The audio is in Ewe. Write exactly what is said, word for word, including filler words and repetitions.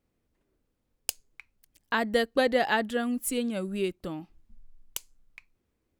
Ade kpe ɖe adre ŋutie nye wuietɔ̃.